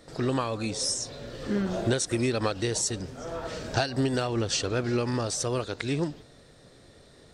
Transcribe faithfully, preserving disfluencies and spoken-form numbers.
كلهم عواجيز، ناس كبيره معديه السن. هل من اولى الشباب اللي هم الثوره كانت ليهم